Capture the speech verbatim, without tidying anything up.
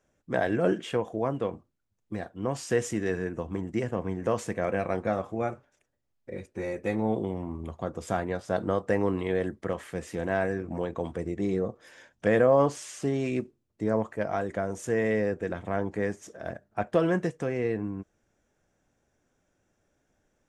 Mira, el LOL llevo jugando, mira, no sé si desde el dos mil diez, dos mil doce que habré arrancado a jugar. Este, tengo un- unos cuantos años, o sea, no tengo un nivel profesional muy competitivo, pero sí, digamos que alcancé de las rankeds. eh, Actualmente estoy en